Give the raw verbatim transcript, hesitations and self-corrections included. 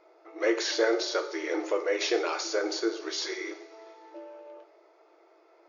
make sense of the information our senses receive?